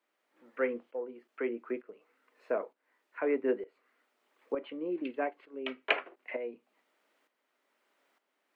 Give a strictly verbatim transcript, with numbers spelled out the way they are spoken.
bring police pretty quickly. So, how you do this? What you need is actually a